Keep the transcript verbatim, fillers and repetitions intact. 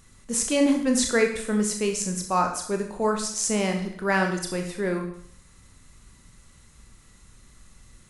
The skin had been scraped from his face in spots where the coarse sand had ground its way through.